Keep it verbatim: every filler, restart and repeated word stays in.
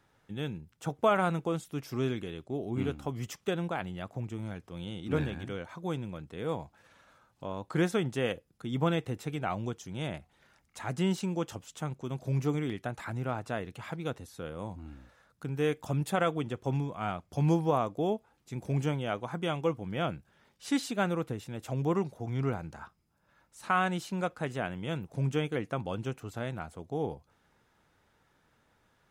는 적발하는 건수도 줄어들게 되고 오히려 음. 더 위축되는 거 아니냐 공정위 활동이 이런 네. 얘기를 하고 있는 건데요. 어 그래서 이제 그 이번에 대책이 나온 것 중에 자진 신고 접수 창구는 공정위로 일단 단일화하자 이렇게 합의가 됐어요. 음. 근데 검찰하고 이제 법무 아 법무부하고 지금 공정위하고 합의한 걸 보면 실시간으로 대신에 정보를 공유를 한다. 사안이 심각하지 않으면 공정위가 일단 먼저 조사에 나서고.